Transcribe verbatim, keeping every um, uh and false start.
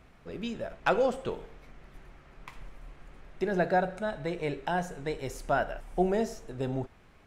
de vida. Agosto. Tienes la carta del As de Espada. Un mes de mucho